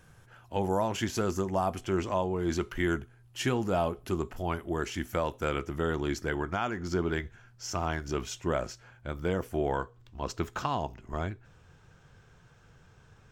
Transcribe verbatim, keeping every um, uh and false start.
Overall, she says that lobsters always appeared chilled out to the point where she felt that at the very least they were not exhibiting signs of stress and therefore must have calmed, right?